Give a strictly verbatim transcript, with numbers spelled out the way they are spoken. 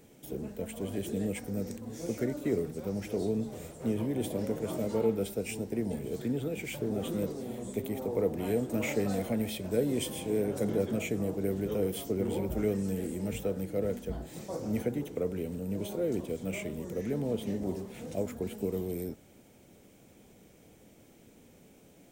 Так что здесь немножко надо покорректировать, потому что он не извилистый, он как раз наоборот достаточно прямой. Это не значит, что у нас нет каких-то проблем в отношениях. Они всегда есть, когда отношения приобретают столь разветвленный и масштабный характер. Не хотите проблем, но не выстраивайте отношения, проблем у вас не будет. А уж коль скоро вы